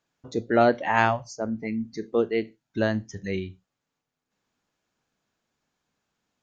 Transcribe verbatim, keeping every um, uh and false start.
To blurt out something, to put it bluntly.